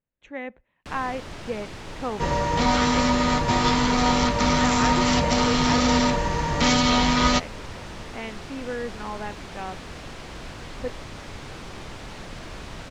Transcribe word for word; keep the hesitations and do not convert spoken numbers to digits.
trip, I get COVID. And fevers and all that stuff. But